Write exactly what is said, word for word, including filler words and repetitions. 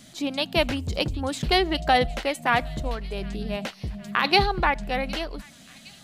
जीने के बीच एक मुश्किल विकल्प के साथ छोड़ देती है। आगे हम बात करेंगे उस